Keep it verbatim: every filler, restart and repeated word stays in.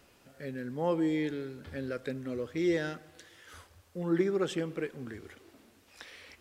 en el móvil, en la tecnología. Un libro siempre, un libro.